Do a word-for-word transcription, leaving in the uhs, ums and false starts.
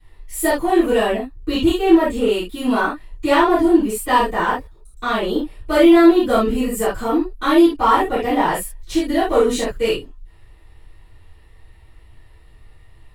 सखोल व्रण पीठिकेमध्ये किंवा त्यामधून विस्तारतात आणि परिणामी गंभीर जखम आणि पारपटलास छिद्र पडू शकते.